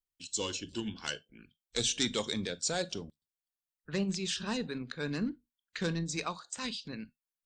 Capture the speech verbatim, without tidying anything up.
Nicht solche Dummheiten. Es steht doch in der Zeitung. Wenn Sie schreiben können, können Sie auch zeichnen.